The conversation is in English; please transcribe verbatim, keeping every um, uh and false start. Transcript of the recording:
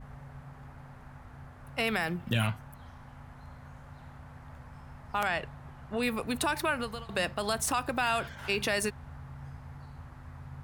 Amen. Yeah. All right. We've we've talked about it a little bit, but let's talk about H I's